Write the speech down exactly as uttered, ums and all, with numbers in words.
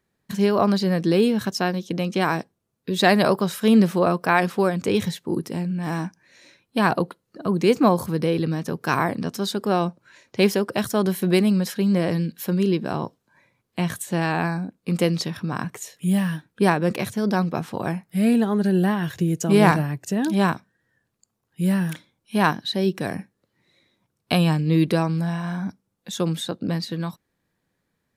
heel anders in het leven gaat staan. Dat je denkt, ja, we zijn er ook als vrienden voor elkaar, voor en tegenspoed. En uh, ja, ook, ook dit mogen we delen met elkaar. En dat was ook wel, het heeft ook echt wel de verbinding met vrienden en familie wel echt uh, intenser gemaakt. Ja. Ja, daar ben ik echt heel dankbaar voor. Hele andere laag die het dan ja. raakt, hè? Ja. Ja. Ja, zeker. En ja, nu dan uh, soms dat mensen nog